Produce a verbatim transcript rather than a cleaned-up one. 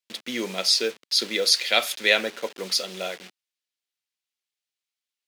und Biomasse sowie aus Kraft-Wärme-Kopplungsanlagen.